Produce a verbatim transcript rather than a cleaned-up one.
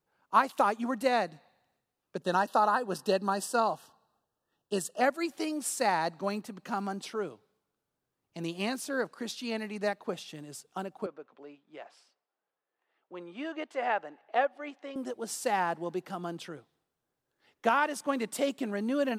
I thought you were dead, but then I thought I was dead myself. Is everything sad going to become untrue? And the answer of Christianity to that question is unequivocally yes. When you get to heaven, everything that was sad will become untrue. God is going to take and renew it in